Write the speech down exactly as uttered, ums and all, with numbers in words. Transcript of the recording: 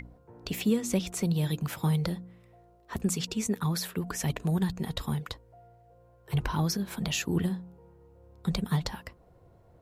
Die vier sechzehnjährigen Freunde hatten sich diesen Ausflug seit Monaten erträumt. Eine Pause von der Schule und dem Alltag.